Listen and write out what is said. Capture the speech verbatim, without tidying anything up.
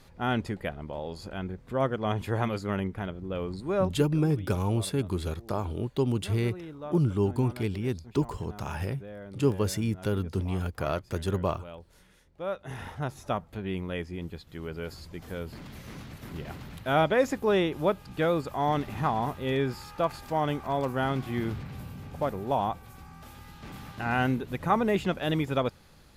and two cannonballs, and the rocket launcher ammo is running kind of low as well. जब मैं गांव से गुजरता हूँ तो मुझे उन लोगों के लिए दुख होता है जो वसी तर दुनिया का तजुर्बा. But let's stop being lazy and just do with this because, yeah. Uh, basically, what goes on here is stuff spawning all around you quite a lot. And the combination of enemies that I was